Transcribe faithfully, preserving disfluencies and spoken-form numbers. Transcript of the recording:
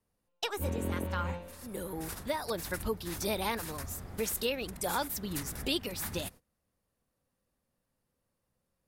It was a disaster. No, that one's for poking dead animals. For scaring dogs, we use bigger sticks.